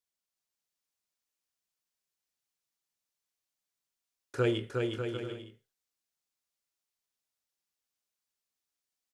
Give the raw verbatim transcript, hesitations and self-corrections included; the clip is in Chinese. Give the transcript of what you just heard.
可以，可以，可以，可以。